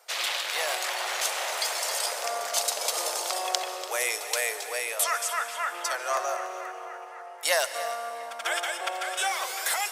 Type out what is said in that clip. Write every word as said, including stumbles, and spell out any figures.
Yeah. Way, way, way up. Turn it all up. Yeah.